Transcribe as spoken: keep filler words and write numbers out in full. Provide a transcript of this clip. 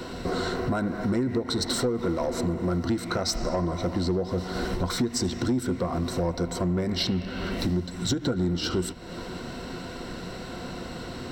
Mein Mailbox ist vollgelaufen und mein Briefkasten auch noch. Ich habe diese Woche noch vierzig Briefe beantwortet von Menschen, die mit Sütterlin-Schrift